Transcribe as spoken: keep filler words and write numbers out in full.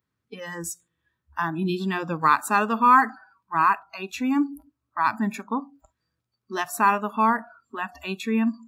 is um, you need to know the right side of the heart, right atrium, right ventricle, left side of the heart, left atrium,